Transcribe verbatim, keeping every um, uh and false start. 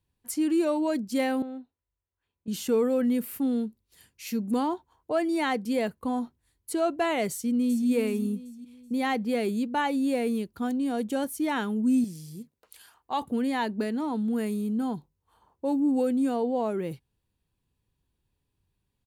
Àti rí owó jẹun ìṣòro ni fún un, ṣùgbọ́n ó ní adìẹ kan tí ó bẹ̀rẹ̀ sí ní yé ẹyin, ni adìẹ yìí bá yé ẹyin kan ní ọjọ́ tí à ń wí yìí. Ọkùnrin àgbẹ̀ náà mú ẹyin náà, ó wúwo ní ọwọ́ rẹ̀.